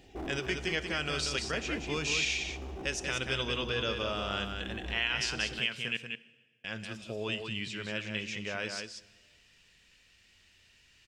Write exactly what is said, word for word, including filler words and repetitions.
And the big thing I've kind of noticed, like Reggie Bush has kind of been a little bit of a, an ass, and I can't finish ends with whole. You can use your imagination, guys.